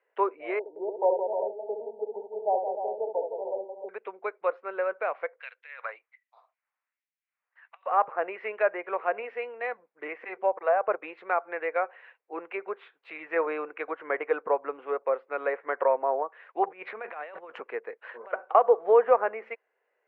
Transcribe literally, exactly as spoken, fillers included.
तो ये भी तुमको एक पर्सनल लेवल पे अफेक्ट करते हैं भाई। अब आप हनी सिंह का देख लो, हनी सिंह ने देसी हिप हॉप लाया, पर बीच में आपने देखा उनकी कुछ चीजें हुई, उनके कुछ मेडिकल प्रॉब्लम्स हुए, पर्सनल लाइफ में ट्रॉमा हुआ, वो बीच में गायब हो चुके थे। पर अब वो जो हनी सिंह